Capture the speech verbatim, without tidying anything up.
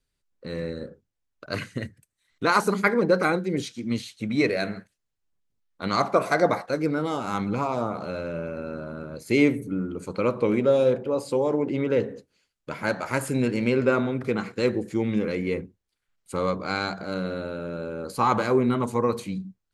آه، لا اصلا حجم الداتا عندي مش ك- مش كبير يعني. انا اكتر حاجه بحتاج ان انا اعملها آه سيف لفترات طويله بتبقى الصور والايميلات. بحب حاسس ان الايميل ده ممكن احتاجه في يوم من الايام، فببقى آه صعب قوي ان انا افرط فيه.